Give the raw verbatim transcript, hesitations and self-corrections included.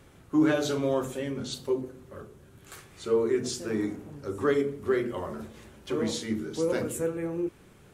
Who has a more famous folk art? So it's the, a great, great honor to receive this. Thank you.